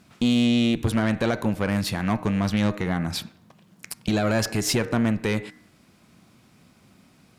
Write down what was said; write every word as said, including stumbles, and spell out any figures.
Y pues me aventé a la conferencia, ¿no? Con más miedo que ganas. Y la verdad es que ciertamente